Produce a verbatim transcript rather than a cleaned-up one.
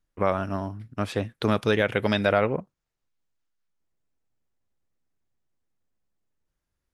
Va, no, no sé. ¿Tú me podrías recomendar algo?